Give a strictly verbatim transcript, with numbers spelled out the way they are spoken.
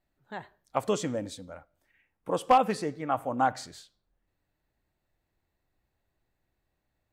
Ε. Αυτό συμβαίνει σήμερα. Προσπάθησε εκεί να φωνάξεις